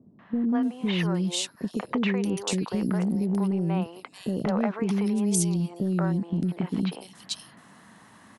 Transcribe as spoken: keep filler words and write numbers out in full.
Let me assure you, if the treaty with Great Britain will be made, though every city in the sea is burning in effigy.